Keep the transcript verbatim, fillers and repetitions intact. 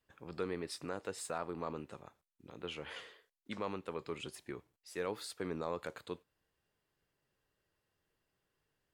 в доме мецената Саввы Мамонтова. Надо же. И Мамонтова тот же цепил. Серов вспоминала, как тот